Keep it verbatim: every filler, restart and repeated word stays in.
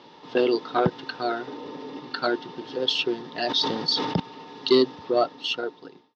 Fatal car-to-car and car-to-pedestrian accidents did drop sharply.